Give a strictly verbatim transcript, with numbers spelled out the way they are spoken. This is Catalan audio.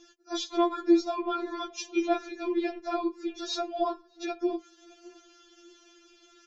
Es troba des del Mar Roig i l'Àfrica Oriental fins a Samoa, Japó.